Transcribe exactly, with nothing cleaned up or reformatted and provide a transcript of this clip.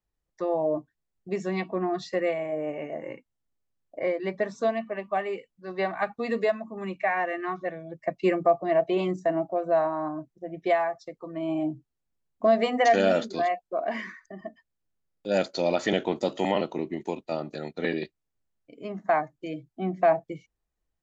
bisogna conoscere eh, le persone con le quali dobbiamo, a cui dobbiamo comunicare, no? Per capire un po' come la pensano, cosa, cosa gli piace, come, come vendere al Certo, vivo, ecco. certo, alla fine il contatto umano è quello più importante, non credi? Infatti, infatti.